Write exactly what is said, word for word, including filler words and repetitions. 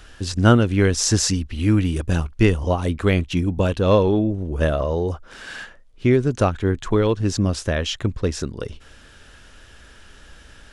There's none of your sissy beauty about Bill, I grant you, but oh, well. Here the doctor twirled his mustache complacently.